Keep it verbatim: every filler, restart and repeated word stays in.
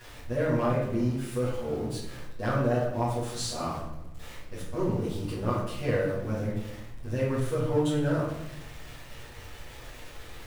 There might be footholds down that awful facade, if only he could not care whether they were footholds or not.